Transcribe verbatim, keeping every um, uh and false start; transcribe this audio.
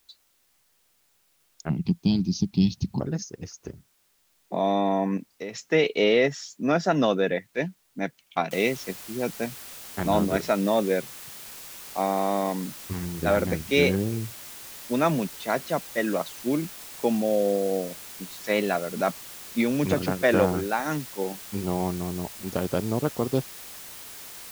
A ver, ¿qué tal? Dice que este, ¿cuál es este? Um, este es, no es Another este, me parece, fíjate. No, no Another. es Another. Um, Mm, la verdad Déjame es que ver. una muchacha pelo azul como, no sé, la verdad, y un No, muchacho la pelo verdad, blanco. no, no, no. La verdad no recuerdo